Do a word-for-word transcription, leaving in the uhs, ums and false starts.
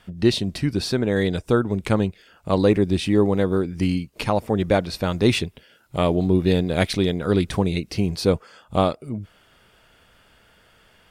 addition to the seminary, and a third one coming uh, later this year whenever the California Baptist Foundation uh, will move in, actually in early twenty eighteen. So uh,